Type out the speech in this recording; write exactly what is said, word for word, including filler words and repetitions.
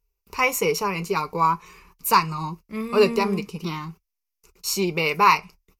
歹势少年这条歌赞哦，嗯、我就点入去听，是袂歹。